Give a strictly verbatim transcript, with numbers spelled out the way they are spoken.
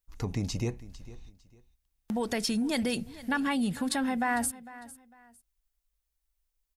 Thông tin chi tiết. Bộ Tài chính nhận định năm hai nghìn không trăm hai mươi ba